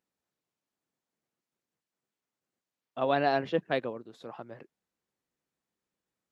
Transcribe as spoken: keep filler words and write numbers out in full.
هو انا انا شايف حاجه برضه الصراحه ماهر.